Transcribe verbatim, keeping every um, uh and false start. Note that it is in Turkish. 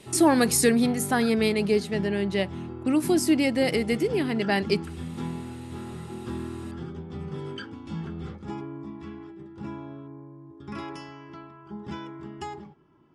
sormak istiyorum Hindistan yemeğine geçmeden önce. Kuru fasulyede e, dedin ya hani ben et...